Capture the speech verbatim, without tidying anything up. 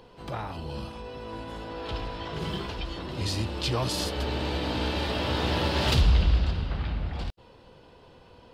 Power. Is it just?